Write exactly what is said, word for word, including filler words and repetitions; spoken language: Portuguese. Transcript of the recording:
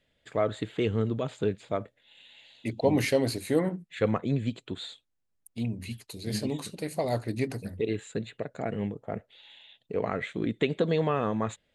claro, se ferrando bastante, sabe? E como E chama esse filme? chama Invictus. Invictus. Esse eu nunca Isso. escutei falar, acredita, cara? Interessante pra caramba, cara. Eu acho. E tem também uma, uma